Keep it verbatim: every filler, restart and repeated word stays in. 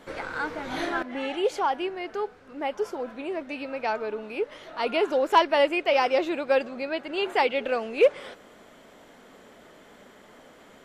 क्या करना, मेरी शादी में तो मैं तो सोच भी नहीं सकती कि मैं क्या करूँगी। आई गेस दो साल पहले से ही तैयारियाँ शुरू कर दूँगी, मैं इतनी एक्साइटेड रहूँगी।